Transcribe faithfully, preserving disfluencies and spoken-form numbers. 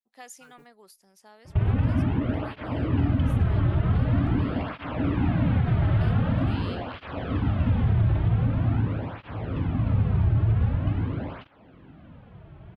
casi no me gustan, ¿sabes? Porque es como una cosa tan extraña entre, entre,